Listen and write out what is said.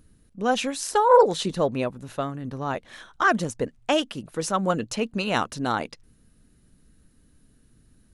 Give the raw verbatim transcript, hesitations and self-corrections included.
"Bless your soul," she told me over the phone in delight. "I've just been aching for someone to take me out tonight."